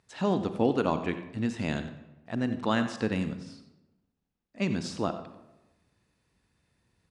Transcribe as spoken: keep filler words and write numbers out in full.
held the folded object in his hand, and then glanced at Amos. Amos slept.